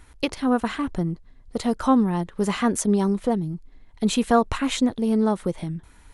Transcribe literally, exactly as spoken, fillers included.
It however happened that her comrade was a handsome young Fleming, and she fell passionately in love with him.